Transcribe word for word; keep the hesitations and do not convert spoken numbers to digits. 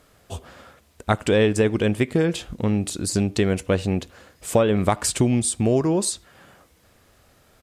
aktuell sehr gut entwickelt und sind dementsprechend voll im Wachstumsmodus.